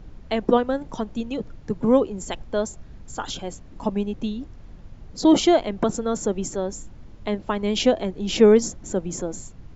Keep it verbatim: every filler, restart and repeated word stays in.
employment continued to grow in sectors such as community, social and personal services, and financial and insurance services.